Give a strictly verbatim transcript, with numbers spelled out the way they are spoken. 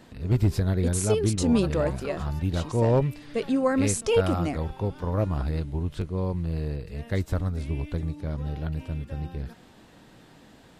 Betitzen ari garela Bilbo handirako eta gaurko programa eh, burutzeko eh, Ekaitz Hernandez dugu teknika eh, lanetan eta nik